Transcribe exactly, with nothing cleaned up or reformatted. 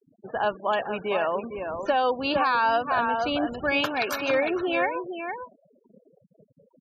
of what we do. So we have a machine spring right here and here.